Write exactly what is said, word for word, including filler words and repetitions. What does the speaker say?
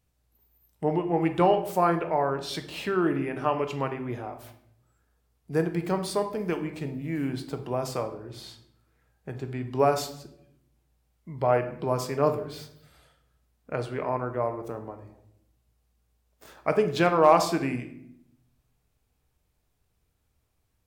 When we, when we don't find our security in how much money we have, then it becomes something that we can use to bless others and to be blessed by blessing others as we honor God with our money. I think generosity